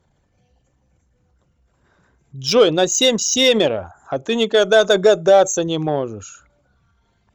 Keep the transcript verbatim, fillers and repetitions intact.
джой на семь семеро а ты никогда догадаться не можешь